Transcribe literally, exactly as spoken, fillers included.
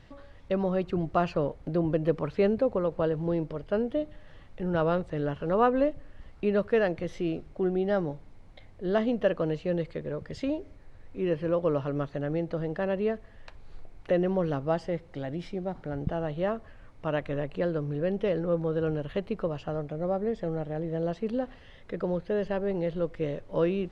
Hemos hecho un paso de un veinte por ciento, con lo cual es muy importante, en un avance en las renovables, y nos quedan que si culminamos las interconexiones, que creo que sí, y desde luego los almacenamientos en Canarias, tenemos las bases clarísimas, plantadas ya, para que de aquí al dos mil veinte el nuevo modelo energético basado en renovables sea una realidad en las islas, que como ustedes saben es lo que hoy